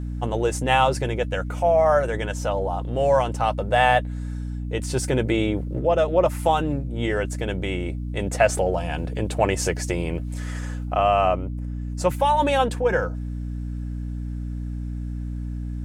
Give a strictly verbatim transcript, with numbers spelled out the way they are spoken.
on the list now is going to get their car. They're going to sell a lot more on top of that. It's just going to be, what a what a fun year it's going to be in Tesla land in twenty sixteen. Um, so follow me on Twitter.